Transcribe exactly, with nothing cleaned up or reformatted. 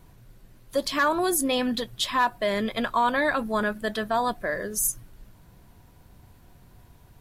The town was named Chapin in honor of one of the developers.